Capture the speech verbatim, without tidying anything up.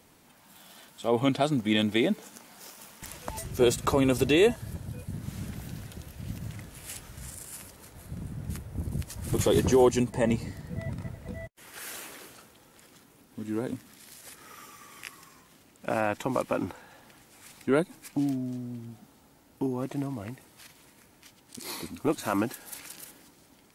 So our hunt hasn't been in vain. First coin of the day. Looks like a Georgian penny. What do you reckon? Uh, Tombat button. You reckon? Ooh. Oh, I don't know, mind. Looks hammered.